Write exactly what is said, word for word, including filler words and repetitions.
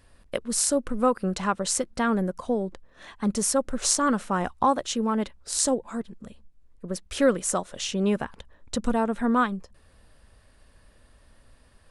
It was so provoking to have her sit down in the cold, and to so personify all that she wanted so ardently. It was purely selfish, she knew that, to put out of her mind.